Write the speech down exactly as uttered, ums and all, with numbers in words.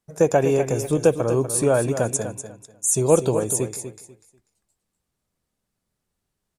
Bitartekariek ez dute produkzioa elikatzen, zigortu baizik.